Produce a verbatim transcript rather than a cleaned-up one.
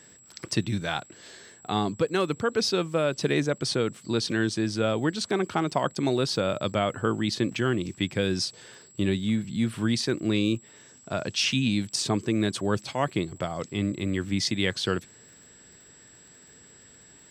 to do that. Um, but no, the purpose of uh, today's episode, listeners, is uh, we're just going to kind of talk to Melissa about her recent journey, because you know you've you've recently uh, achieved something that's worth talking about in in your V C D X certification.